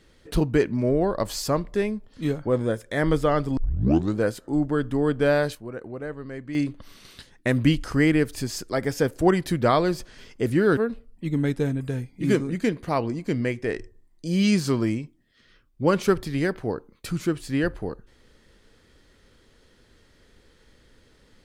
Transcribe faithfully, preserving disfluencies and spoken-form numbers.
a little bit more of something, yeah. whether that's Amazon, whether that's Uber, DoorDash, whatever it may be, and be creative to, like I said, forty-two dollars. If you're, you can make that in a day. You can, you can probably, you can make that easily. One trip to the airport, two trips to the airport.